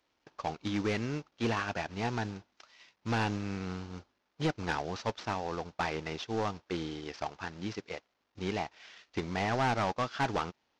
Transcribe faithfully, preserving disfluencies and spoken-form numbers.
ของอีเวนต์กีฬาแบบนี้มันมันเงียบเหงาซบเซาลงไปในช่วงปีสองพันยี่สิบเอ็ดนี้แหละถึงแม้ว่าเราก็คาดหวัง